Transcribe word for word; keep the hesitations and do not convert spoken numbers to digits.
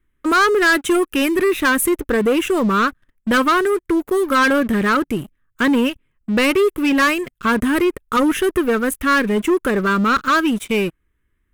તમામ રાજ્યો કેન્દ્ર શાસિત પ્રદેશોમાં દવાનો ટૂંકો ગાળો ધરાવતી અને બેડિક્વિલાઇન આધારિત ઔષધ વ્યવસ્થા રજૂ કરવામાં આવી છે.